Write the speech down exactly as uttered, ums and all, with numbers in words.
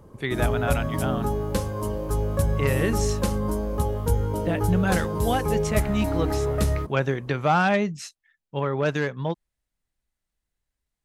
figure that one out on your own, is that no matter what the technique looks like, whether it divides or whether it multiplies,